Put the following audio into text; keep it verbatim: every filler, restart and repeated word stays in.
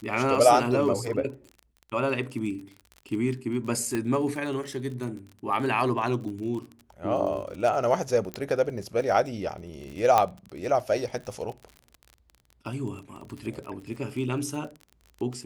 يعني انا شيكابالا اصلا عنده اهلاوي، بس اقول الموهبه. لك ولا لعيب كبير كبير كبير، بس دماغه فعلا وحشه جدا وعامل عقله بعقل الجمهور و... اه لا، انا واحد زي ابو تريكه ده بالنسبه لي عادي يعني، يلعب يلعب في اي حته في اوروبا. ايوه، ما ابو تريكه ابو تريكه فيه لمسه، اقسم